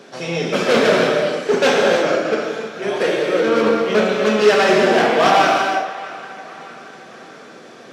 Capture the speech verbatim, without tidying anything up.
นี่มันมีอะไรที่แบบว่า